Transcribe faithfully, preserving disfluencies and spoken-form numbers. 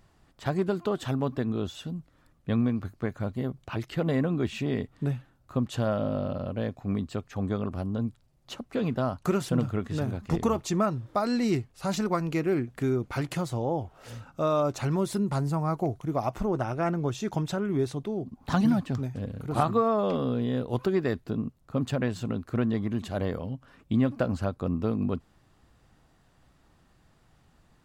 자기들도 잘못된 것은 명명백백하게 밝혀내는 것이 네. 검찰의 국민적 존경을 받는 첩경이다. 그렇습니다. 저는 그렇게 네. 생각해요. 부끄럽지만 빨리 사실관계를 그 밝혀서 어, 잘못은 반성하고 그리고 앞으로 나가는 것이 검찰을 위해서도 당연하죠. 네. 네. 과거에 어떻게 됐든 검찰에서는 그런 얘기를 잘해요. 인혁당 사건 등 뭐